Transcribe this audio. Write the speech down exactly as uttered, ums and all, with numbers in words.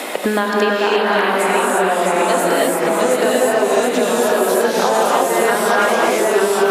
Nachdem die Einheitsleistung ist, ist